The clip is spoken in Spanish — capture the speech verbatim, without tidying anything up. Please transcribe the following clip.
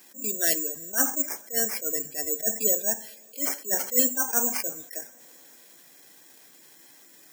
primario más extenso del planeta Tierra es la selva amazónica.